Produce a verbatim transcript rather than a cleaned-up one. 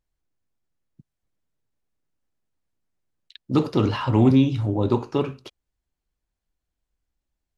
دكتور الحروني هو دكتور